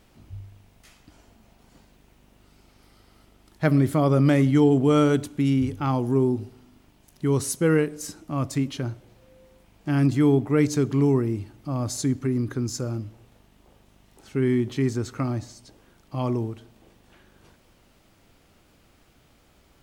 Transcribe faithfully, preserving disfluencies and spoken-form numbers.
Heavenly Father, may your word be our rule, your Spirit our teacher, and your greater glory our supreme concern. Through Jesus Christ, our Lord.